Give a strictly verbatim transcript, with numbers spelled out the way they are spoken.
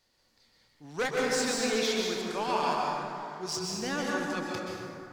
Reconciliation with God was never the